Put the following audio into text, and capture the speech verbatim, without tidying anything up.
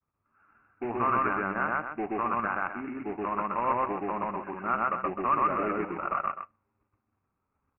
بحران جمعیت، بحران تحصیل، بحران کار، بحران خشونت و بحران برای دختران.